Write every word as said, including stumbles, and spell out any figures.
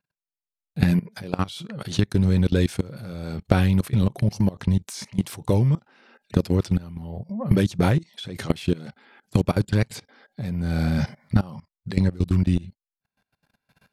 En helaas, weet je, kunnen we in het leven uh, pijn of innerlijk ongemak niet, niet voorkomen. Dat hoort er namelijk een beetje bij. Zeker als je erop uittrekt en uh, nou, dingen wil doen die